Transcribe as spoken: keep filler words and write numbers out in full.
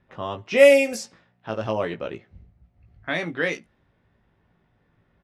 com. James, how the hell are you, buddy? I am great.